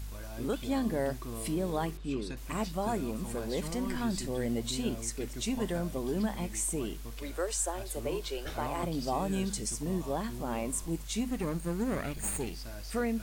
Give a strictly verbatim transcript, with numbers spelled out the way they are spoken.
Look younger, feel like you. Add volume for lift and contour in the cheeks with Juvederm Voluma X C. Reverse signs of aging by adding volume to smooth laugh lines with Juvederm Voluma X C. For